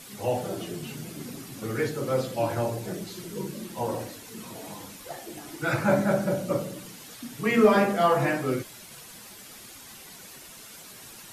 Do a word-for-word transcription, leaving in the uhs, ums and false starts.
half our church. The rest of us are health cakes. All right. We like our hamburgers.